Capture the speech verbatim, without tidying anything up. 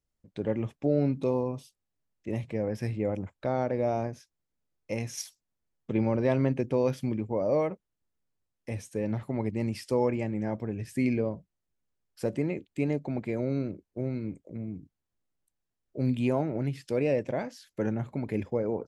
capturar los puntos, tienes que a veces llevar las cargas, es primordialmente todo es multijugador, este, no es como que tiene historia ni nada por el estilo, o sea, tiene, tiene como que un, un, un, un guión, una historia detrás, pero no es como que el juego